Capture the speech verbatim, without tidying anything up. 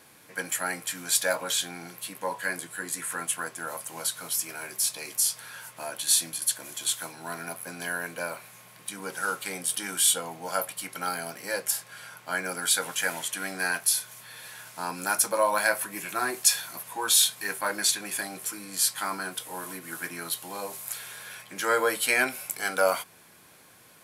been trying to establish and keep all kinds of crazy fronts right there off the west coast of the United States. Uh, it just seems it's going to just come running up in there and uh, do what hurricanes do, so we'll have to keep an eye on it. I know there are several channels doing that. Um, that's about all I have for you tonight. Of course, if I missed anything, please comment or leave your videos below. Enjoy while you can, and uh,